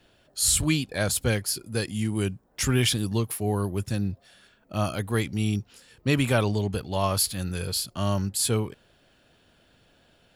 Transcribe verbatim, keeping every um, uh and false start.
sweet aspects that you would traditionally look for within uh, a great mead maybe got a little bit lost in this. Um, so